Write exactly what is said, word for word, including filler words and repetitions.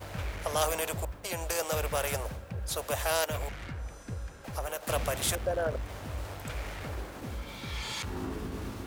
അള്ളാഹുവിനൊരു കുട്ടിയുണ്ട് എന്നവർ പറയുന്നു. സുബ്ഹാനഹു, അവനെത്ര പരിശുദ്ധനാണ്.